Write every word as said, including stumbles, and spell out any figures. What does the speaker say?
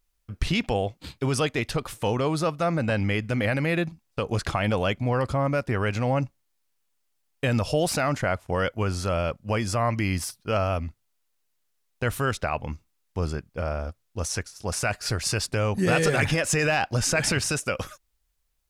people, it was like they took photos of them and then made them animated. So it was kind of like Mortal Kombat, the original one. And the whole soundtrack for it was uh, White Zombie's, um, their first album. Was it uh, Le Sexorcisto? Yeah, That's yeah. A, I can't say that. Le Sexorcisto.